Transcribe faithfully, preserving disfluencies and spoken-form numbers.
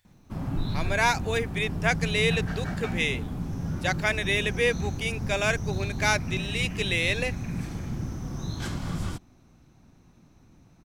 हमरा ओहि वृद्धक लेल दुख भेल जखन रेलवे बुकिंग क्लर्क हुनका दिल्लीक लेल